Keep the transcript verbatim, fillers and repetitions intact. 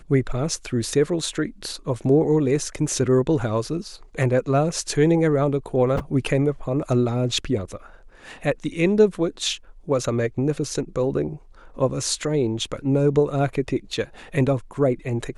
We passed through several streets of more or less considerable houses, and at last, turning around a corner, we came upon a large piazza, at the end of which was a magnificent building of a strange but noble architecture and of great antiquity.